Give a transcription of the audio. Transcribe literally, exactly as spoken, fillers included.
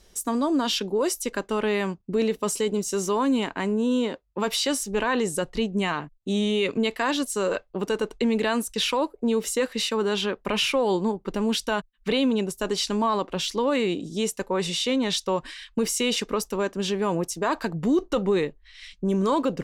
В основном наши гости, которые были в последнем сезоне, они вообще собирались за три дня. И мне кажется, вот этот эмигрантский шок не у всех еще даже прошел, ну, потому что времени достаточно мало прошло, и есть такое ощущение, что мы все еще просто в этом живем. У тебя как будто бы немного